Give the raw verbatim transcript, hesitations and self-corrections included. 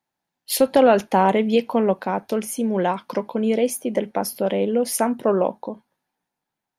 Sotto l'altare vi è collocato il simulacro con i resti del pastorello San Proloco.